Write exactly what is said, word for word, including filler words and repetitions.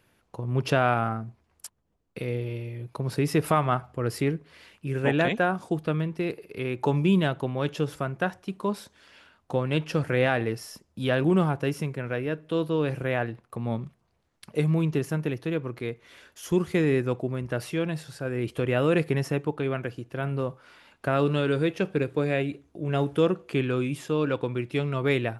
con mucha, eh, ¿cómo se dice? Fama, por decir, y Ok, relata justamente, eh, combina como hechos fantásticos con hechos reales, y algunos hasta dicen que en realidad todo es real, como es muy interesante la historia porque surge de documentaciones, o sea, de historiadores que en esa época iban registrando cada uno de los hechos, pero después hay un autor que lo hizo, lo convirtió en novela.